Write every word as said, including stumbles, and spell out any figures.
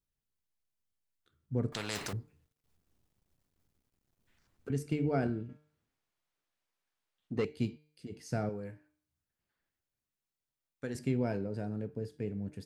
Bortoleto. Pero es que igual, de Kick, Kick Sour. Pero es que igual, o sea, no le puedes pedir mucho.